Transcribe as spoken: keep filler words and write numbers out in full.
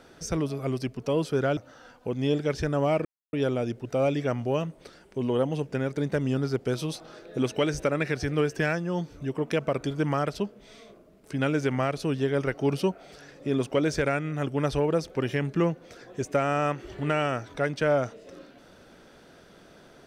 A los, a los diputados federales, Otniel García Navarro y a la diputada Ali Gamboa, pues logramos obtener treinta millones de pesos, de los cuales estarán ejerciendo este año. Yo creo que a partir de marzo, finales de marzo, llega el recurso, y en los cuales se harán algunas obras. Por ejemplo, está una cancha